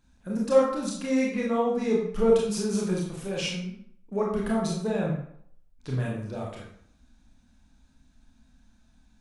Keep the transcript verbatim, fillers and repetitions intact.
And the doctor's gig and all the appurtenances of his profession, what becomes of them? Demanded the doctor.